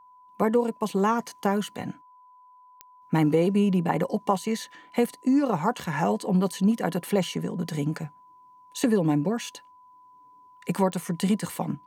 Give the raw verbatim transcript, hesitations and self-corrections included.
waardoor ik pas laat thuis ben. Mijn baby, die bij de oppas is, heeft uren hard gehuild omdat ze niet uit het flesje wilde drinken. Ze wil mijn borst. Ik word er verdrietig van.